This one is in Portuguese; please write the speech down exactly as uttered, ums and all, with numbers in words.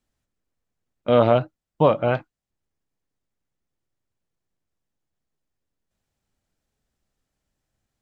Aham. Pô, é.